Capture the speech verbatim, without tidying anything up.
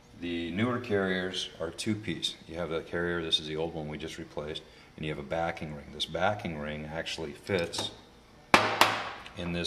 The newer carriers are two-piece. You have the carrier, this is the old one we just replaced, and you have a backing ring. This backing ring actually fits in this